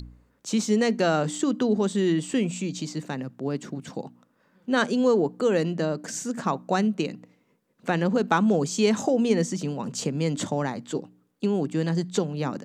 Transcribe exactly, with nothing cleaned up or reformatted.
其实那个速度或是顺序其实反而不会出错。那因为我个人的思考观点反而会把某些后面的事情往前面抽来做，因为我觉得那是重要的。